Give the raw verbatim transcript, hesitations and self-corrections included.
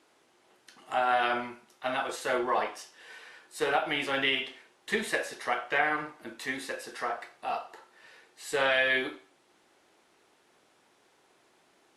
um, and that was so right. So that means I need two sets of track down and two sets of track up. So